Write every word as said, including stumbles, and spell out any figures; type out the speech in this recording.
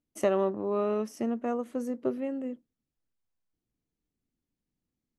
Isso era uma boa cena para ela fazer para vender.